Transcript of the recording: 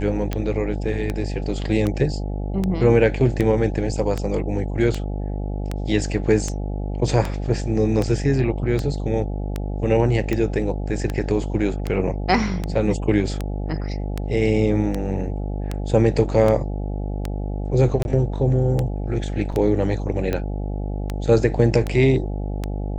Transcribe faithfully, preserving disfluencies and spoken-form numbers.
un montón de errores de, de ciertos clientes, pero Ujú. mira que últimamente me está pasando algo muy curioso. Y es que pues, o sea, pues no, no sé si decirlo curioso, es como una manía que yo tengo, decir que todo es curioso, pero no, o sea, no es curioso. Me acuerdo. Em, o sea, me toca, o sea, ¿cómo, cómo lo explico de una mejor manera? O sea, haz de cuenta que